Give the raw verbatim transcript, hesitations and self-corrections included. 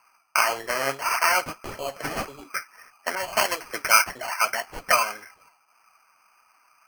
I learned how to plant a seed, and I haven't forgotten how that's done.